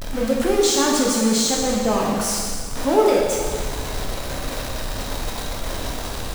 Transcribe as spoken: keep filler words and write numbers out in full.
The raccoon shouted to his shepherd dogs, "Hold it!"